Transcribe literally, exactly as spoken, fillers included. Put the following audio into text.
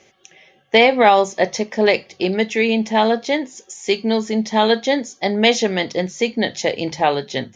Their roles are to collect imagery intelligence, signals intelligence, and measurement and signature intelligence.